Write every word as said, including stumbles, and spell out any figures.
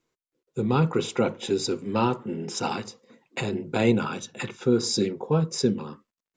The microstructures of martensite and bainite at first seem quite similar.